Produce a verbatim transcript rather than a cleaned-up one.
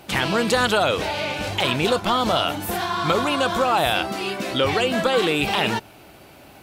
Cameron Daddo, Amy La Palmer, Marina Pryor, Lorraine Bailey and